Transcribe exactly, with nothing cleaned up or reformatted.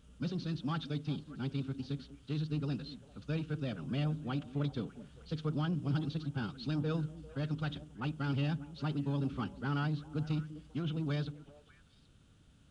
Missing since March thirteenth, nineteen fifty-six, Jesus D. Galindez of thirty-fifth Avenue, male, white, forty-two. Six foot one, one hundred sixty pounds, slim build, fair complexion, light brown hair, slightly bald in front, brown eyes, good teeth, usually wears a